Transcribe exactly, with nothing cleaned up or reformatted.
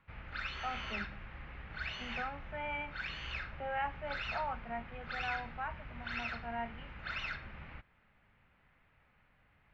Ok. Entonces, te voy a hacer otra que yo te la hago fácil, como una cosa larguísima.